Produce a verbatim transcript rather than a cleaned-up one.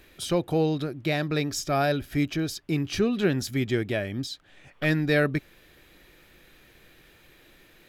so-called gambling style features in children's video games, and they're